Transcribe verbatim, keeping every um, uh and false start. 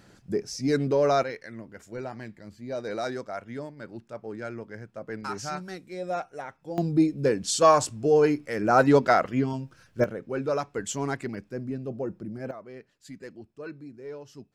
de cien dólares en lo que fue la mercancía de Eladio Carrión. Me gusta apoyar lo que es esta pendeja. Así me queda la combi del Sauce Boy Eladio Carrión. Les recuerdo a las personas que me estén viendo por primera vez, si te gustó el video, suscríbete.